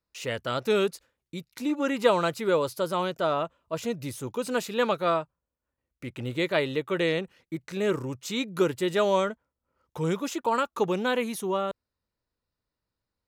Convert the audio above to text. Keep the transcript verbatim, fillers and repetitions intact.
शेतांतच इतली बरी जेवणाची वेवस्था जांव येता अशें दिसूंकच नाशिल्लें म्हाका. पिकनिकेक आयिल्लेकडेन इतलें रुचीक घरचें जेवण! खंय कशी कोणाक खबर ना रे ही सुवात?